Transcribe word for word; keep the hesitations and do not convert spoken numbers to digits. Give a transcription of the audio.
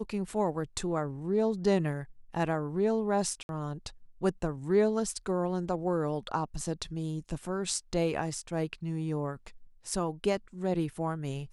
looking forward to a real dinner at a real restaurant with the realest girl in the world opposite me the first day I strike New York. So get ready for me.